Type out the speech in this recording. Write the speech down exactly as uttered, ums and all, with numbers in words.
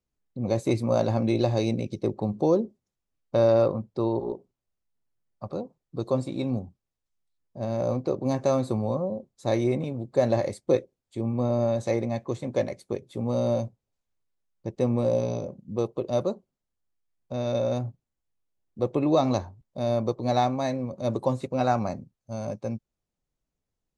Terima kasih semua. Alhamdulillah hari ini kita berkumpul uh, untuk apa? Berkongsi ilmu. Uh, untuk pengetahuan semua, saya ni bukanlah expert. Cuma saya dengan coach ni bukan expert. Cuma kata me, ber, apa? Uh, berpeluang lah, uh, berpengalaman, uh, berkongsi pengalaman uh, tentang